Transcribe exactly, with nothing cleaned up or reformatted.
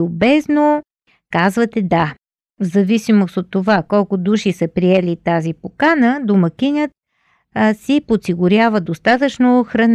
любезно казвате да. В зависимост от това колко души са приели тази покана, домакинят а, си подсигурява достатъчно храна